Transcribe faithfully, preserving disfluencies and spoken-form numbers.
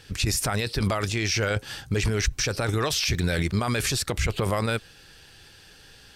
się stanie, tym bardziej, że myśmy już przetarg rozstrzygnęli. Mamy wszystko przygotowane.